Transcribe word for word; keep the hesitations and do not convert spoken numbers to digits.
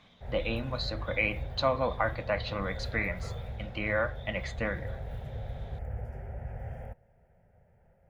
The aim was to create total architectural experience, interior and exterior.